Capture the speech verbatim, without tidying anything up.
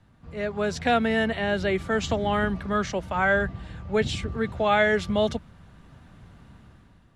It was come in as a first alarm commercial fire, which requires multiple